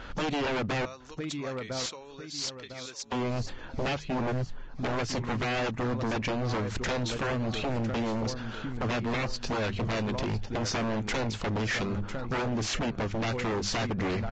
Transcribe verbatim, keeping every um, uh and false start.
Lady Arabella uh, Lady like Arabella, a soulless, Lady pitiless being, not human, unless it revived old legends of transformed human beings who had lost their humanity in some transformation or in the sweep of natural savagery.